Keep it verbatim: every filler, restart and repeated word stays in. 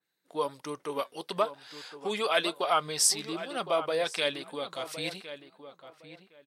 kuwa mtoto wa Utba. Huyo alikuwa amesilimu na baba yake alikuwa kafiri.